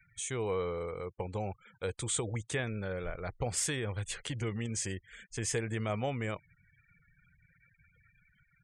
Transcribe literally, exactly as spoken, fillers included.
sur euh, pendant euh, tout ce week-end, euh, la, la pensée, on va dire, qui domine, c'est, c'est celle des mamans, mais